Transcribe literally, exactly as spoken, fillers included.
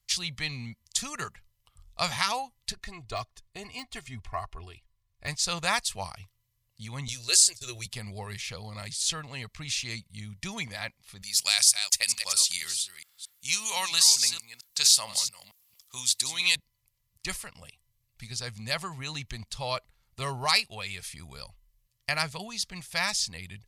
actually been tutored of how to conduct an interview properly. And so that's why you, when you listen to the Weekend Warrior Show, and I certainly appreciate you doing that for these last ten plus years, you are listening to someone who's doing it differently, because I've never really been taught the right way, if you will. And I've always been fascinated